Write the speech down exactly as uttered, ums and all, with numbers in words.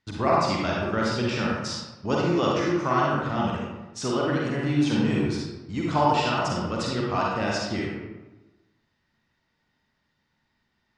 is brought to you by Progressive Insurance. Whether you love true crime or comedy, celebrity interviews or news, you call the shots on what's in your podcast queue.